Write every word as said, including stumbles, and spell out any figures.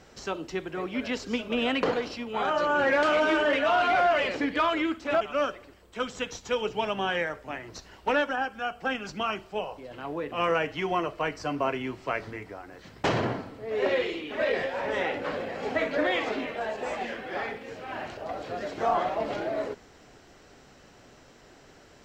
Something, Thibodeau. You just meet me any place you want to. All right, all right, all right, all right. So don't you tell me. Look, two six two is one of my airplanes. Whatever happened to that plane is my fault. Yeah, now wait a minute. All right, you want to fight somebody, you fight me, Garnett. Hey, hey, hey. Hey, Kaminsky. Let's go.